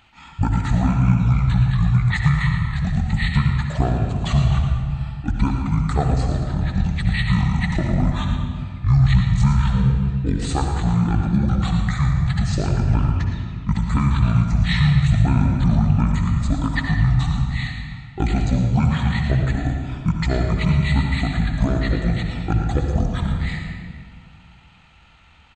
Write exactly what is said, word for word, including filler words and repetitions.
Mediterranean regions unique species with a distinct crown protrusion, adeptly camouflages with its mysterious coloration, using visual, olfactory, and auditory cues to find a mate. It occasionally consumes the male during mating for extra nutrients. As a voracious hunter, it targets insects such as grasshoppers and cockroaches.